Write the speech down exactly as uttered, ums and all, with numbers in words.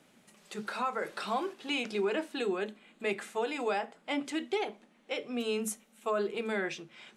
To cover completely with a fluid, make fully wet, and to dip, it means full immersion.